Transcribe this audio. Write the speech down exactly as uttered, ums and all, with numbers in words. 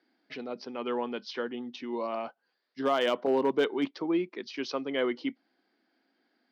and that's another one that's starting to uh, dry up a little bit week to week. It's just something I would keep